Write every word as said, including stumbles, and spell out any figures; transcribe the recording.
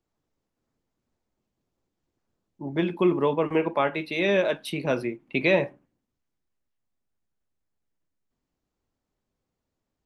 बिल्कुल ब्रो, पर मेरे को पार्टी चाहिए अच्छी खासी, ठीक है।